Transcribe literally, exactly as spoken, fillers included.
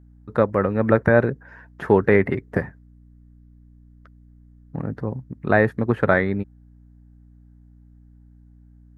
कब बड़े होंगे, अब लगता है यार छोटे ही ठीक थे। मुझे तो लाइफ में कुछ रहा ही नहीं।